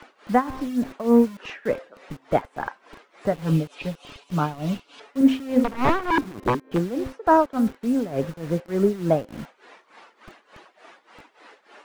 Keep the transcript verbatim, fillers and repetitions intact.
"That is an old trick of Fidessa," said her mistress, smiling. "When she is at she limps about on three legs as if really lame."